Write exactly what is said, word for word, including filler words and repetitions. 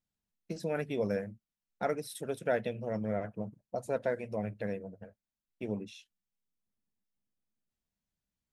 কিছু মানে কি বলে, আরো কিছু ছোট ছোট আইটেম ধর আমরা রাখলাম, পাঁচ হাজার টাকা কিন্তু অনেক টাকাই মনে হয়। কি বলিস?